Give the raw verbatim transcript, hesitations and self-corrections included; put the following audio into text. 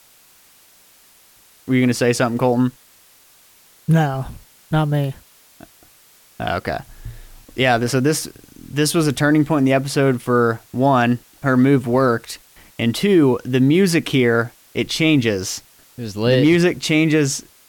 Were you going to say something, Colton? No, not me. Okay. Yeah, so this this was a turning point in the episode for, one, her move worked, and two, the music here, it changes. It was lit. The music changes